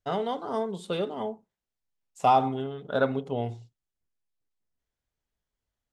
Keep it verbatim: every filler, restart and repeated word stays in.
Não, não, não, não sou eu, não. Sabe? Era muito bom.